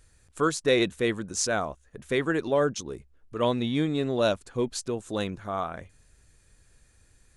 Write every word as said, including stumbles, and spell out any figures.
First day had favored the South, had favored it largely, but on the Union left hope still flamed high.